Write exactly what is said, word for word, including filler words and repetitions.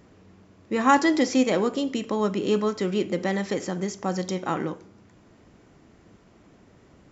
we are heartened to see that working people will be able to reap the benefits of this positive outlook